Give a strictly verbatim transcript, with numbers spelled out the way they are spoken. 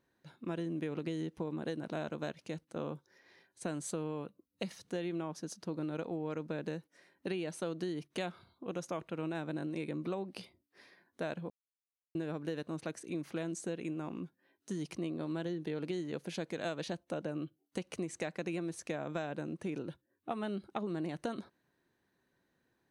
marinbiologi på Marina läroverket. Och sen så efter gymnasiet så tog hon några år och började resa och dyka. Och då startade hon även en egen blogg där hon nu har blivit någon slags influencer inom dykning och marinbiologi och försöker översätta den tekniska akademiska världen till ja, men allmänheten.